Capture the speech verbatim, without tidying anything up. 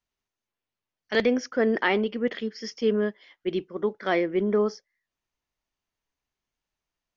Allerdings können einige Betriebssysteme wie die Produktreihe Windows